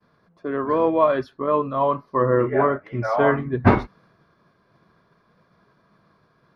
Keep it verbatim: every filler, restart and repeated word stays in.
Todorova is well known for her work concerning the history